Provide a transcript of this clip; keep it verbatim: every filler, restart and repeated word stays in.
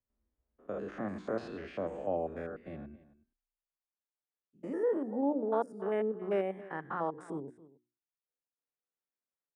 The transgressors shall fall therein. Who was when we and our truth?